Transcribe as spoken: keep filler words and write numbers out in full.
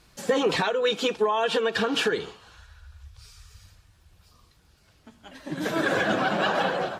Think, how do we keep Raj in the country?